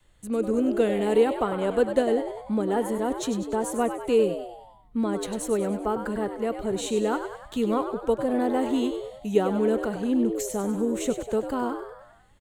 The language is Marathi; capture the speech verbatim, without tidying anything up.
मधून गळणाऱ्या पाण्याबद्दल मला जरा चिंताच वाटतेय. माझ्या स्वयंपाकघरातल्या फरशीला किंवा उपकरणालाही यामुळं काही नुकसान होऊ शकतं का?